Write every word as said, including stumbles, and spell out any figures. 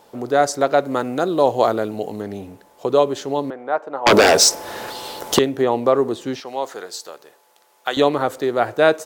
فرموده است لقد من الله علی المؤمنین، خدا به شما منت نهاده است که این پیامبر رو به سوی شما فرستاده. ایام هفته وحدت